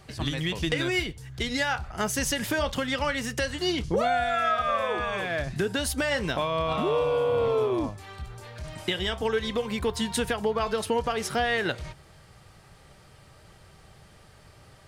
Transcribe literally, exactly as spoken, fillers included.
Ligne huit, ligne neuf. Et oui, il y a un cessez-le-feu entre l'Iran et les États-Unis. Ouais. De deux semaines. Oh. Et rien pour le Liban qui continue de se faire bombarder en ce moment par Israël.